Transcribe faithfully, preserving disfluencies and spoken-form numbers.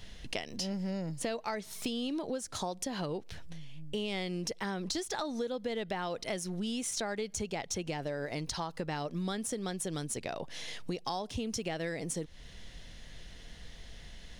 weekend. Mm-hmm. So our theme was Called to Hope. Mm-hmm. And um, just a little bit about, as we started to get together and talk about months and months and months ago, we all came together and said,